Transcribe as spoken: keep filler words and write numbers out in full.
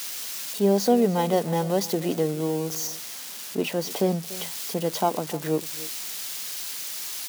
He also reminded members to read the rules, which was pinned to the top of the group.